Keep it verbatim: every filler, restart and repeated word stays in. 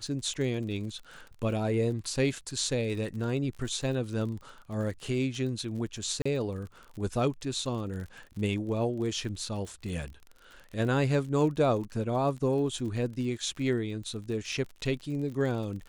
and strandings, but I am safe to say that ninety percent of them are occasions in which a sailor, without dishonor, may well wish himself dead. And I have no doubt that of those who had the experience of their ship taking the ground,